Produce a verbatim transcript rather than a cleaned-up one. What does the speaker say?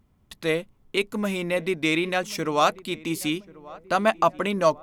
'ਤੇ ਇੱਕ ਮਹੀਨੇ ਦੀ ਦੇਰੀ ਨਾਲ ਸ਼ੁਰੂਆਤ ਕੀਤੀ ਸੀ ਤਾਂ ਮੈਂ ਆਪਣੀ ਨੌਕਰੀ